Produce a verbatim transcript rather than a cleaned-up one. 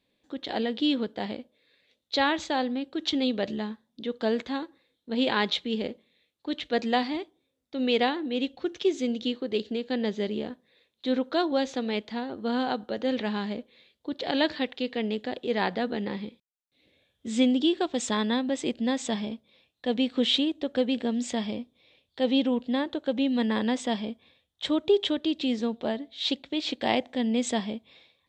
कुछ अलग ही होता है। चार साल में कुछ नहीं बदला, जो कल था वही आज भी है। कुछ बदला है तो मेरा मेरी खुद की ज़िंदगी को देखने का नज़रिया। जो रुका हुआ समय था वह अब बदल रहा है, कुछ अलग हटके करने का इरादा बना है। ज़िंदगी का फसाना बस इतना सा है, कभी खुशी तो कभी गम सा है, कभी रूठना तो कभी मनाना सा है, छोटी छोटी चीज़ों पर शिकवे शिकायत करने सा है।